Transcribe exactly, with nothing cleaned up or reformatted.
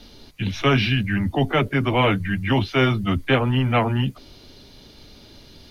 Il s'agit d'une cocathédrale du diocèse de Terni-Narni.